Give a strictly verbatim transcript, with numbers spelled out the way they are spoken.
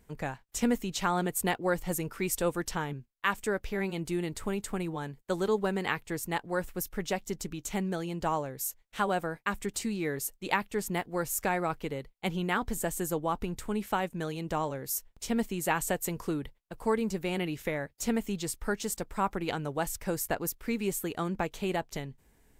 Timothée Chalamet's net worth has increased over time. After appearing in Dune in twenty twenty-one, the Little Women actor's net worth was projected to be ten million dollars. However, after two years, the actor's net worth skyrocketed, and he now possesses a whopping twenty-five million dollars. Timothée's assets include, according to Vanity Fair, Timothée just purchased a property on the West Coast that was previously owned by Kate Upton.